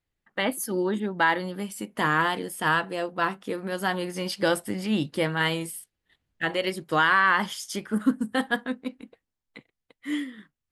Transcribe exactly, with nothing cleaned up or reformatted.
Pé sujo, bar universitário, sabe? É o bar que eu e meus amigos a gente gosta de ir, que é mais cadeira de plástico.